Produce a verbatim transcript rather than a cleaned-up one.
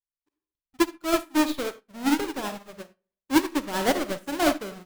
Big boss the show വീണ്ടും കാണുന്നത് എനിക്ക് വളരെ രസമായി തോന്നി.